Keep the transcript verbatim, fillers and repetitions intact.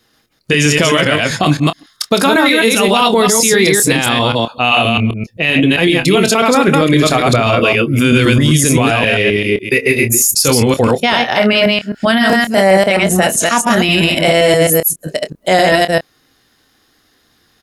They just come right back. Um, but gonorrhea is a lot more serious now. Um, and I mean, do you want to talk about it? Or do you want me to talk about like the, the reason why it's so important? Yeah, I mean, one of the things that's happening is uh,